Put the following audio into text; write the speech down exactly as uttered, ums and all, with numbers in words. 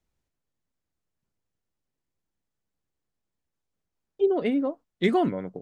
の映画映画あんのあの子。